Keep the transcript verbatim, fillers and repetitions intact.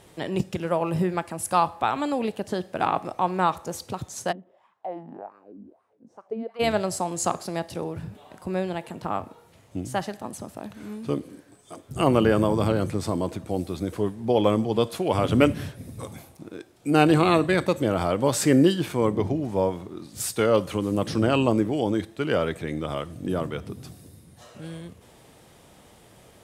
nyckelroll hur man kan skapa men, olika typer av, av mötesplatser. Så det är väl en sån sak som jag tror kommunerna kan ta mm. särskilt ansvar för. Mm. Så, Anna-Lena, och det här är egentligen samma till Pontus, ni får bolla den båda två här. Men när ni har arbetat med det här, vad ser ni för behov av stöd från den nationella nivån ytterligare kring det här i arbetet? Mm.